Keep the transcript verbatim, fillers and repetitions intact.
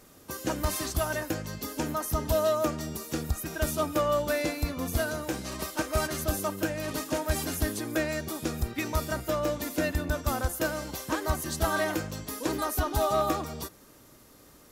A nossa história, o nosso amor se transformou em ilusão. Agora estou sofrendo com esse sentimento que maltratou e feriu meu coração. A nossa história, o nosso amor